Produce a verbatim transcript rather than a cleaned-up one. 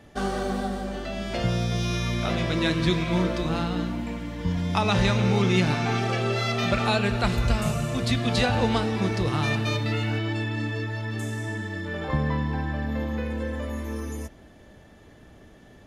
Kami menyanjung-Mu Tuhan, Allah yang mulia, berada tahta puji-pujian umat-Mu Tuhan.